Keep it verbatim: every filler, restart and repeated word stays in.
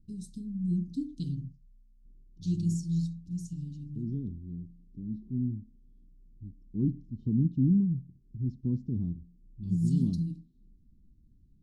Eu estou muito bem. Diga-se de passagem. Pois é, já estamos com oito, somente uma resposta errada. Mas vamos lá.